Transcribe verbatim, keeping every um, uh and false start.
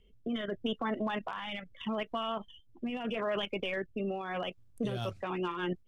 you know, the week went, went by and I was kind of like, well, maybe I'll give her like a day or two more, like, who knows yeah. what's going on.